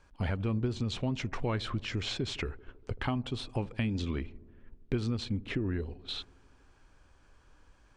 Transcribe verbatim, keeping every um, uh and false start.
I have done business once or twice with your sister, the Countess of Ainsley. Business in curios.